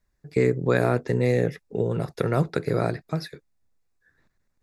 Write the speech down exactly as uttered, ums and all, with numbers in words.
que pueda tener un astronauta que va al espacio.